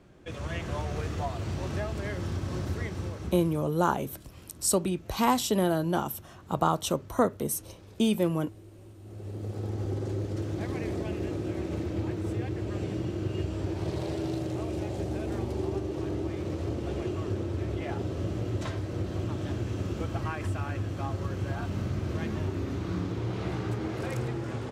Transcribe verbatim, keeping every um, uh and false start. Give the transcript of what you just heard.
in your life. So be passionate enough about your purpose, even when